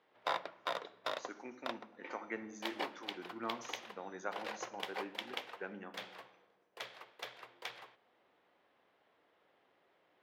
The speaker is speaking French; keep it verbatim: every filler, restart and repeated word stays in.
Ce canton est organisé autour de Doullens dans les arrondissements d'Abbeville et d'Amiens.